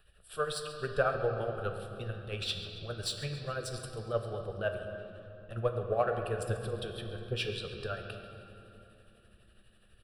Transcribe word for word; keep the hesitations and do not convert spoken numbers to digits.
First redoubtable moment of inundation, when the stream rises to the level of the levee, and when the water begins to filter through the fissures of the dike.